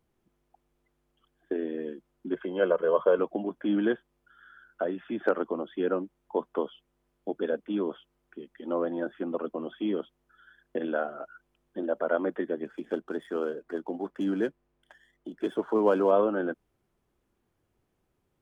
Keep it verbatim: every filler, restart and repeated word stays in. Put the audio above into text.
se definió la rebaja de los combustibles, ahí sí se reconocieron costos operativos que, que no venían siendo reconocidos en la, en la paramétrica que fija el precio de, del combustible, y que eso fue evaluado en el